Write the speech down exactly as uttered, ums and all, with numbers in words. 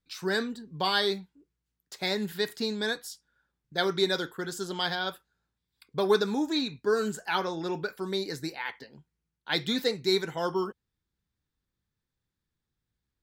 trimmed by ten, fifteen minutes. That would be another criticism I have. But where the movie burns out a little bit for me is the acting. I do think David Harbour